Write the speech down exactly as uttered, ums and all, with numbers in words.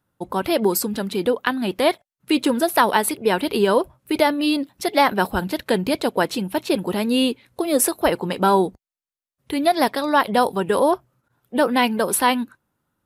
có thể bổ sung trong chế độ ăn ngày Tết vì chúng rất giàu axit béo thiết yếu, vitamin, chất đạm và khoáng chất cần thiết cho quá trình phát triển của thai nhi cũng như sức khỏe của mẹ bầu. Thứ nhất là các loại đậu và đỗ. Đậu nành, đậu xanh.